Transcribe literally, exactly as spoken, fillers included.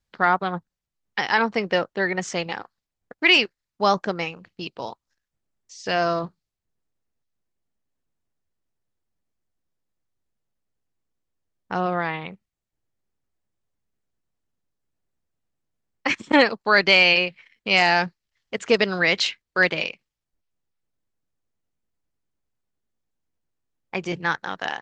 problem. I, I don't think they'll, they're gonna say no. They're pretty welcoming people. So all right. For a day. Yeah. It's given rich for a day. I did not know that.